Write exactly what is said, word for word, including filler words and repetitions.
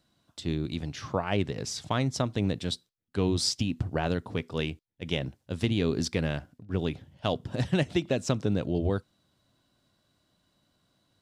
to even try this, find something that just goes steep rather quickly. Again, a video is going to really help. And I think that's something that will work